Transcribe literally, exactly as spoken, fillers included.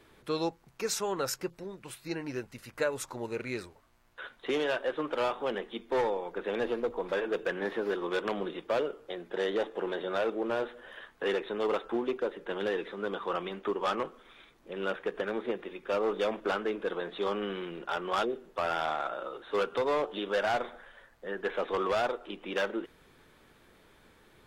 Todo, ¿qué zonas, qué puntos tienen identificados como de riesgo? Sí, mira, es un trabajo en equipo que se viene haciendo con varias dependencias del gobierno municipal, entre ellas, por mencionar algunas, la Dirección de Obras Públicas y también la Dirección de Mejoramiento Urbano, en las que tenemos identificados ya un plan de intervención anual para, sobre todo, liberar, eh, desasolvar y tirar